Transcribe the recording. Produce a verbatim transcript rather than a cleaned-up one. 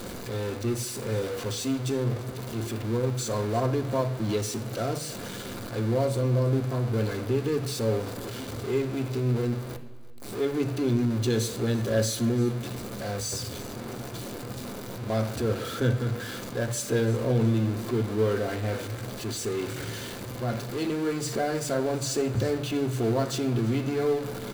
uh, this uh, procedure, if it works on Lollipop. Yes, it does. I was on Lollipop when I did it, so everything went, everything just went as smooth as butter. That's the only good word I have to say. But anyways, guys, I want to say thank you for watching the video.